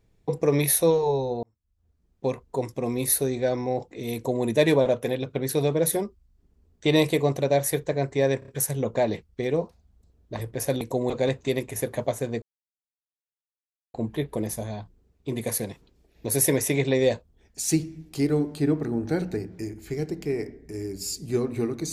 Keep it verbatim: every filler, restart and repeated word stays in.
compromiso, por compromiso, digamos, eh, comunitario para obtener los permisos de operación, tienen que contratar cierta cantidad de empresas locales, pero las empresas como locales tienen que ser capaces de cumplir con esas indicaciones. No sé si me sigues la idea. Sí, quiero, quiero preguntarte, eh, fíjate que eh, yo, yo lo que